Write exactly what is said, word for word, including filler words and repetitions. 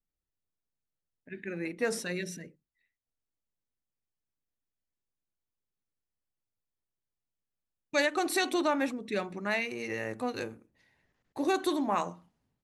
Acredito, eu sei, eu sei. Foi, aconteceu tudo ao mesmo tempo, não é? E, eh, co- eh, correu tudo mal.